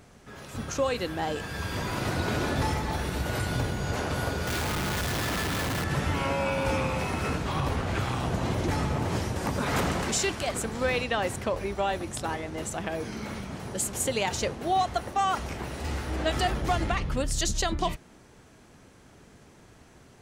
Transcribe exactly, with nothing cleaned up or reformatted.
From Croydon, mate. We should get some really nice Cockney rhyming slang in this, I hope. There's some silly ass shit. What the fuck? No, don't run backwards, just jump off.